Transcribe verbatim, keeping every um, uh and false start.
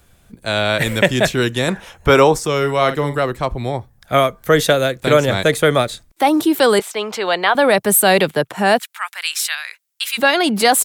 uh, in the future again, but also uh, go and grab a couple more. All right, appreciate that. Good Thanks, on you. Mate. Thanks very much. Thank you for listening to another episode of the Perth Property Show. If you've only just